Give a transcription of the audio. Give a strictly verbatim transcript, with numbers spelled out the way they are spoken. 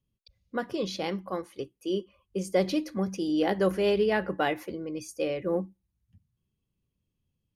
Ma kienx hemm konflitti iżda ġiet mogħtija doveri akbar fil-Ministeru.